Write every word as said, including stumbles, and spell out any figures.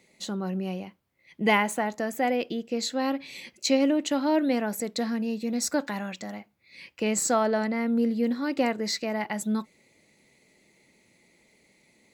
شمار می آید. در سرتاسر این کشور چهل و چهار میراث جهانی یونسکو قرار داره که سالانه میلیون ها گردشگر از نقاط